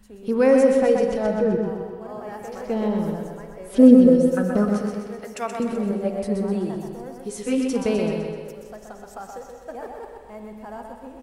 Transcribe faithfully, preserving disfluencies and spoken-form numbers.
He wears a faded taboo, scan, sleeveless and belted, and dropping from the neck to the knee, his feet are bare.